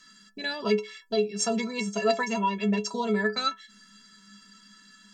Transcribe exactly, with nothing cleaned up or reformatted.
You know, like like some degrees, it's like, like for example, I'm in med school in America.